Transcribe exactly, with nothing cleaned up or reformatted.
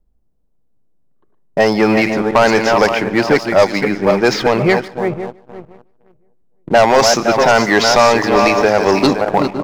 And you'll need to find and select your music. I'll be using this one here. Now most of the time your songs will need to have a loop point.